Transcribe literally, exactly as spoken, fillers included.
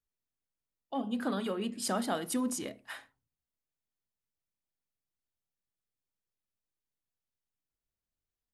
哦，你可能有一小小的纠结。